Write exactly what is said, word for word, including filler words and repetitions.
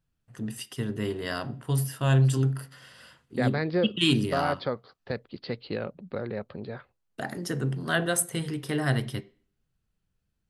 bir fikir değil ya. Bu pozitif ayrımcılık Ya iyi bence değil daha ya. çok tepki çekiyor böyle yapınca. Bence de bunlar biraz tehlikeli hareketler